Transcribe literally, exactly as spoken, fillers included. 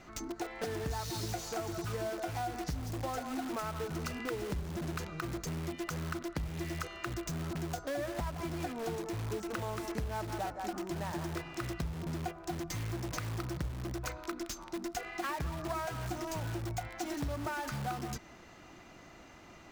Love is so pure and true for you, my baby. Loving you is the most thing I've got to do now. I don't want to kill my love.